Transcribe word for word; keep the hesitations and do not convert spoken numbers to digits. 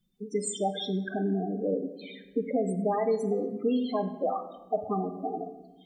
destruction coming our way, because that is what we have brought upon our planet.